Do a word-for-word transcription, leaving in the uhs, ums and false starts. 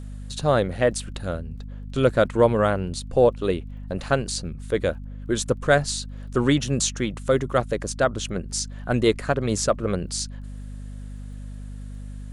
This time heads were turned to look at Romoran's portly and handsome figure, which the press, the Regent Street photographic establishments, and the Academy supplements